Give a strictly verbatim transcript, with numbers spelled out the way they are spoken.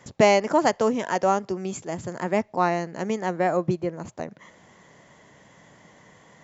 spend because I told him I don't want to miss lesson I very 乖 one I mean I'm very obedient last time